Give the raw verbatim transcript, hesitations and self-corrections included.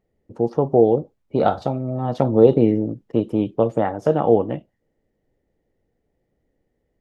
phố phố phố ấy. Thì ở trong trong Huế thì thì thì có vẻ rất là ổn đấy.